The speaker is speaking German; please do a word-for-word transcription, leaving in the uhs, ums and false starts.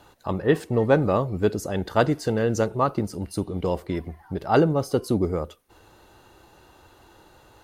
Am elften November wird es einen traditionellen Sankt Martins-Umzug im Dorf geben, mit allem was dazugehört.